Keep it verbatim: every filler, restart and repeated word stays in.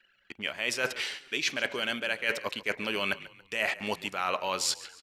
mi a helyzet, de ismerek olyan embereket, akiket nagyon demotivál az,